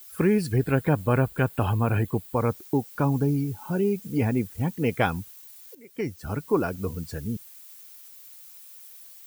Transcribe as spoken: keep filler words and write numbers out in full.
फ्रिजभित्रका बरफका तहमा रहेको परत उक्काउँदै हरेक बिहानी फ्याँक्ने काम निकै झर्को लाग्दो हुन्छ नि।